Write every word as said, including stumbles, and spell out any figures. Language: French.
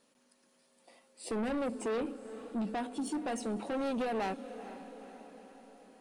Ce même été, il participe à son premier gala.